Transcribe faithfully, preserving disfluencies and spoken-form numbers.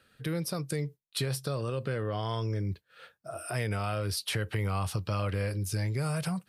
doing something just a little bit wrong. And, uh, you know, I was chirping off about it and saying, oh, I don't,